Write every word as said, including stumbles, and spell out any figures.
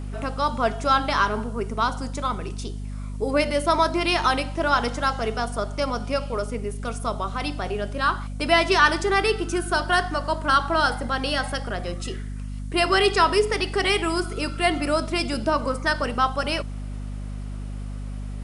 बैठक भर्चुआल आरंभ होइतबा सूचना मिली। उभय देश मध्य अनेक थर आलोचना करने सत्वे मध्य कौनसी निष्कर्ष बाहरी पारि नथिला। तेबे आज आलोचना रे किछि सकारात्मक फलाफल आसबा नै आशा करा जाउछि। फेब्रुआरी चौबीस तारिख रे रूस यूक्रेन विरोध रे युद्ध घोषणा करबा परे